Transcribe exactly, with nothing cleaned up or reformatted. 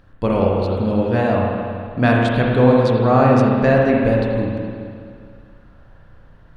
But all was of no avail. Matters kept going as awry as a badly bent hoop.